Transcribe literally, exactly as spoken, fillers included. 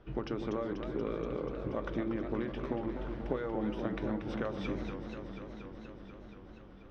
Počeo se baviti uh, aktivnije politikom, pojavom Stranke demokratske akcije.